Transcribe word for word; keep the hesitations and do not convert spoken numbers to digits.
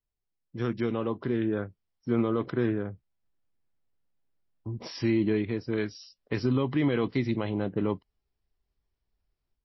Yo, yo no lo creía, yo no lo creía. Sí, yo dije, eso es, eso es lo primero que hice, imagínate, lo